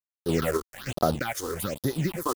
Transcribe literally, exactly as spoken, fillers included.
or whatever, uh, bachelor. So,